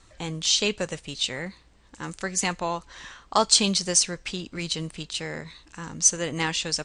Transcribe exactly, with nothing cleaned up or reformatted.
and shape of the feature. Um, for example, I'll change this repeat region feature um, so that it now shows up